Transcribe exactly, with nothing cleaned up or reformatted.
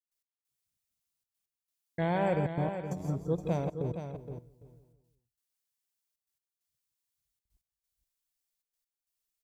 Cara, nossa, total. Total.